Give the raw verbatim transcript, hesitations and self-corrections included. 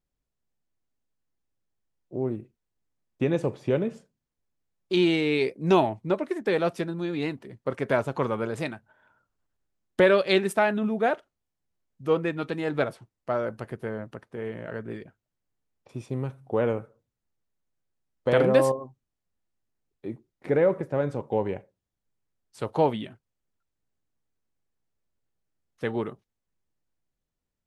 Uy, ¿tienes opciones? Y no, no porque si te doy la opción es muy evidente, porque te vas a acordar de la escena. Pero él estaba en un lugar donde no tenía el brazo, para, para que te, para que te hagas la idea. Sí, sí me acuerdo. ¿Te rindes? Pero eh, creo que estaba en Socovia. Sokovia, seguro.